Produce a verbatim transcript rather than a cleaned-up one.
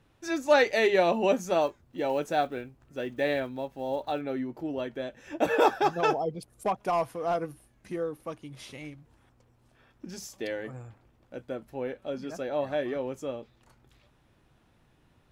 It's just like, hey, yo, what's up? Yo, what's happening? It's like, damn, my fault. I didn't know you were cool like that. No, I just fucked off out of pure fucking shame. Just staring at that point. I was just like, oh, hey, yo, what's up?